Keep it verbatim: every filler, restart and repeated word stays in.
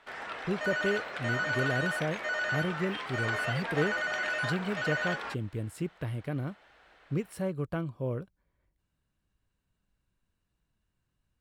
ᱦᱩᱭᱠᱟᱛᱮ ᱢᱤᱛᱜᱮᱞᱟᱨᱮᱥᱟᱭ ᱟᱨᱮᱜᱮᱞ ᱤᱨᱟᱹᱞ ᱥᱟᱹᱦᱤᱛ ᱨᱮ ᱡᱮᱜᱮᱫ ᱡᱟᱠᱟᱛ ᱪᱟᱢᱯᱤᱭᱚᱱᱥᱤᱯ ᱛᱟᱦᱮᱸ ᱠᱟᱱᱟ ᱾ ᱢᱤᱛᱥᱟᱭ ᱜᱚᱴᱟᱝ ᱦᱚᱲ